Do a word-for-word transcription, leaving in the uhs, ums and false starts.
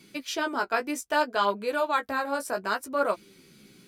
पेक्षा म्हाका दिसता गांवगिरो वाठार हो सदांच बरो.